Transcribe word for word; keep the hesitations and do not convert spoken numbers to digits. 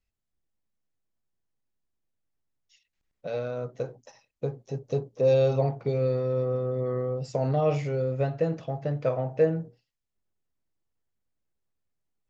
Euh, tut, tut, tut, tut, euh, donc, euh, son âge, euh, vingtaine, trentaine, quarantaine.